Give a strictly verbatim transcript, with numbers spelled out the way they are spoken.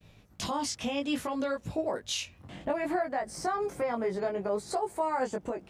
toss candy from their porch. Now we've heard that some families are going to go so far as to put